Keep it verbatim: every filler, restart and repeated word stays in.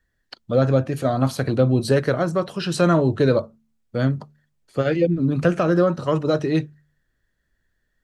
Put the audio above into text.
بدات بقى تقفل على نفسك الباب وتذاكر، عايز بقى تخش ثانوي وكده بقى، فاهم؟ فهي من ثالثه اعدادي وانت خلاص بدات ايه،